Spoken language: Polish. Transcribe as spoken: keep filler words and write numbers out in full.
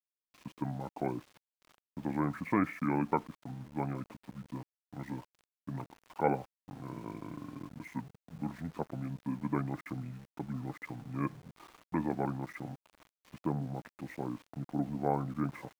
system macOS. Zdarzają się częściej, ale i tak jestem zdania i to co widzę, że jednak skala, e, jeszcze różnica pomiędzy wydajnością i stabilnością, nie, bezawaryjnością systemu Macintosha jest nieporównywalnie większa.